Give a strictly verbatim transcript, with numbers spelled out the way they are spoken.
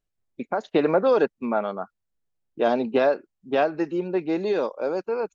Birkaç kelime de öğrettim ben ona. Yani gel gel dediğimde geliyor. Evet, evet.